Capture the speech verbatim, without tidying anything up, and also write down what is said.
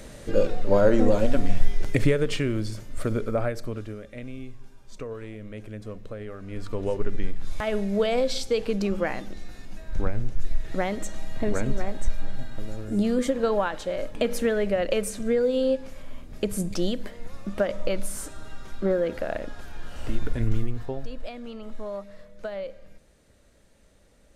But why are you lying to me? If you had to choose for the, the high school to do any story and make it into a play or a musical, what would it be? I wish they could do Rent. Rent? Rent. Have you Rent? seen Rent? No, you should go watch it. It's really good. It's really, it's deep, but it's really good. Deep and meaningful? Deep and meaningful, but